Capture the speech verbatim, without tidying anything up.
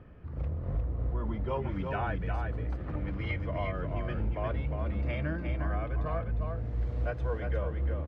where we go when we die, basically. When we leave our human body container, our avatar, that's where we go.